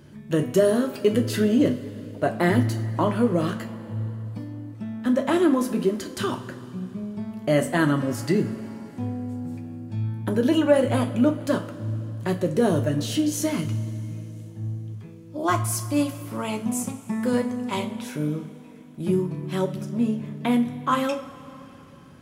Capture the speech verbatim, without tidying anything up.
The dove in the tree and the ant on her rock. And the animals begin to talk, as animals do. And the little red ant looked up at the dove and she said, "Let's be friends, good and true. You helped me and I'll